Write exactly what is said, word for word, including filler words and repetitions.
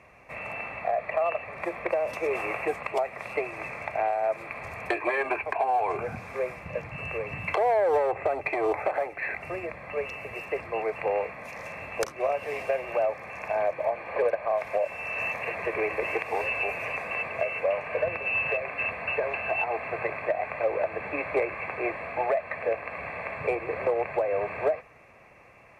Uh, Carl, I can just about hear you, just like Steve. Um, His name is Paul. Three and three. Paul, oh, thank you, thanks. Three and three for your signal report, but you are doing very well um, on two and a half watts, considering that you're portable as well. So there is Delta Alpha Victor Echo, and the Q T H is Wrexham in North Wales. Rex